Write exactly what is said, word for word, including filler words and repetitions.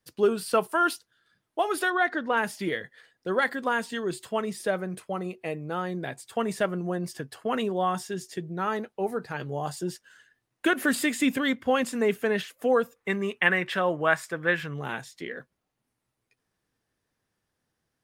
Blues. So first, what was their record last year? The record last year was twenty-seven, twenty, and nine. That's twenty-seven wins to twenty losses to nine overtime losses. Good for sixty-three points, and they finished fourth in the N H L West Division last year.